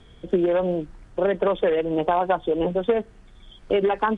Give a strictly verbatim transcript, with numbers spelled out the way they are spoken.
decidieron retroceder en estas vacaciones. Entonces, eh, la cantidad